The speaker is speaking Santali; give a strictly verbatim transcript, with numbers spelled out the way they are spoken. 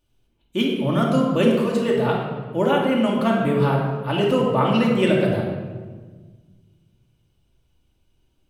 ᱤᱧ ᱚᱱᱟ ᱫᱚ ᱵᱟᱹᱧ ᱠᱷᱚᱡ ᱞᱮᱫᱟ ᱾ ᱚᱲᱟᱜ ᱨᱮ ᱱᱚᱝᱠᱟᱱ ᱵᱮᱣᱦᱟᱨ ᱟᱞᱮ ᱫᱚ ᱵᱟᱝ ᱞᱮ ᱧᱮᱞ ᱟᱠᱟᱫᱟ ᱾